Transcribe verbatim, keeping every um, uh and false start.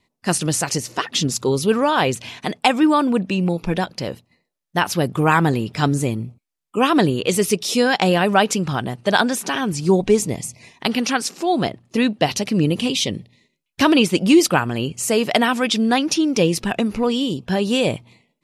Customer satisfaction scores would rise and everyone would be more productive. That's where Grammarly comes in. Grammarly is a secure A I writing partner that understands your business and can transform it through better communication. Companies that use Grammarly save an average of nineteen days per employee per year.